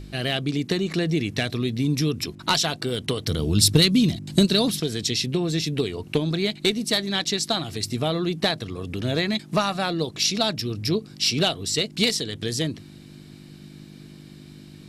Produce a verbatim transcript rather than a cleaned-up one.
reabilitării clădirii Teatrului din Giurgiu, așa că tot răul spre bine. Între optsprezece și douăzeci și doi octombrie, ediția din acest an a Festivalului Teatrelor Dunărene va avea loc și la Giurgiu și la Ruse. Piesele prezente